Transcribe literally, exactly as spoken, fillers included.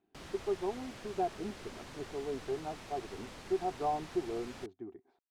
It was only to that instrument Mister Lincoln, as President, should have gone to learn his duties.